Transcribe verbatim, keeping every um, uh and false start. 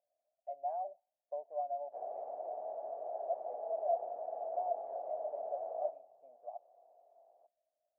And now, both are on M L B Space. Let's take a look at how each team got here and the makeup of each team's roster.